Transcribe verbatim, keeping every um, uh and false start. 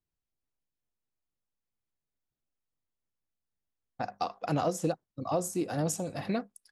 انا قصدي لا، انا قصدي انا مثلا احنا